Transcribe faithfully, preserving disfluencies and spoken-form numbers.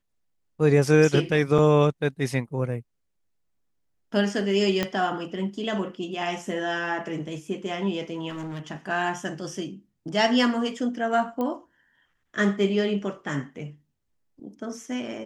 Podría ser de Sí, treinta y po. dos, treinta y cinco por ahí. Por eso te digo, yo estaba muy tranquila porque ya a esa edad, treinta y siete años, ya teníamos nuestra casa, entonces ya habíamos hecho un trabajo anterior importante. Entonces,